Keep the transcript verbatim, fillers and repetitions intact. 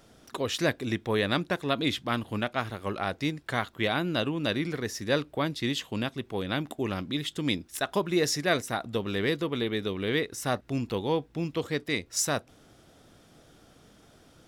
Koslak lipoyanam taklam ish ban hunak ahrakol atin kahkuyaan naru naril residal kwan chirish hunak lipoyanam kulam bilishtumin. Sakobli esilal sa w w w punto sat punto gov punto g t sat